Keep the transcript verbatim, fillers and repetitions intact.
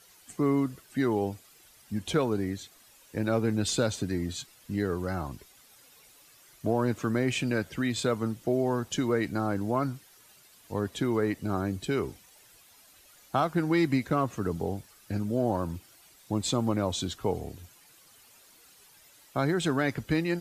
food, fuel, utilities, and other necessities year-round. More information at three seven four, two eight nine one or two eight nine two. How can we be comfortable and warm when someone else is cold? Uh, here's a rank opinion.